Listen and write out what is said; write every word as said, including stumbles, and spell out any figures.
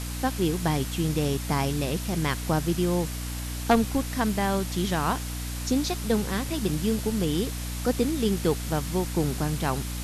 phát biểu bài chuyên đề tại lễ khai mạc qua video. Ông Kurt Campbell chỉ rõ, chính sách Đông Á-Thái Bình Dương của Mỹ có tính liên tục và vô cùng quan trọng.